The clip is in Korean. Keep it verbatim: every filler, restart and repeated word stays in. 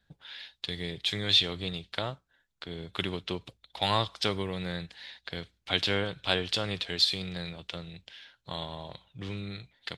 되게 중요시 여기니까 그 그리고 또 광학적으로는 그 발전 발전이 될 수 있는 어떤 어 룸, 그러니까